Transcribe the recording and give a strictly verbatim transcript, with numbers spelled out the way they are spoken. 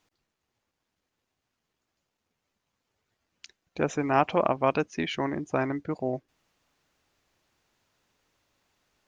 Der Senator erwartet Sie schon in seinem Büro.